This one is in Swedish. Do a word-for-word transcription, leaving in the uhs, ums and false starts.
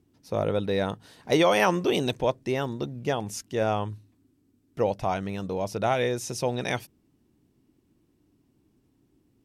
Så är det väl det. Jag är ändå inne på att det är ändå ganska bra timing ändå. Alltså det här är säsongen efter.